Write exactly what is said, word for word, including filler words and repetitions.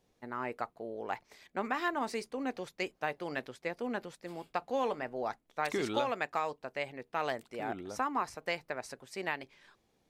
aika kuule. No mähän on siis tunnetusti, tai tunnetusti ja tunnetusti, mutta kolme vuotta, tai Kyllä. siis kolme kautta tehnyt Talenttia Kyllä. samassa tehtävässä kuin sinä, niin